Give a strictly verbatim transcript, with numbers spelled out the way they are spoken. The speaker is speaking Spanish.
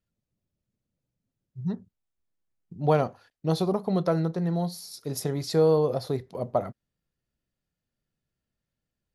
Ujú. Bueno, nosotros como tal no tenemos el servicio a su dispo- para